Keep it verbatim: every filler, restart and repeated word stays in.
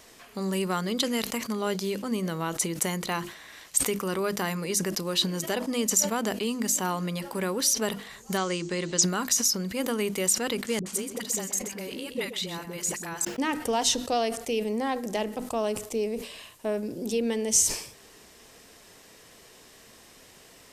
un Līvānu inženiertehnoloģiju un inovāciju centrā. Stikla rotājumu izgatavošanas darbnīcas vada Inga Salmiņa, kura uzsver, dalība ir bez maksas un piedalīties var ik viens interesēts, tikai iepriekš jāpiesakās. Nāk klašu kolektīvi, nāk darba kolektīvi, ģimenes.